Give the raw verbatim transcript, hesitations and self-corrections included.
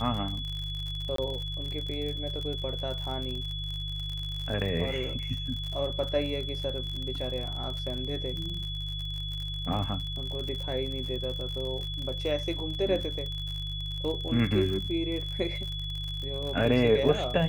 हाँ हाँ। तो उनके पीरियड में तो कोई पढ़ता था नहीं। अरे और और पता ही है कि सर बेचारे आँख से अंधे थे, हाँ हाँ। उनको दिखाई नहीं देता था, तो बच्चे ऐसे घूमते रहते थे। तो हम्म उनके हम्म भी हम्म। पीरियड में जो अरे पीछे उस गया टाइम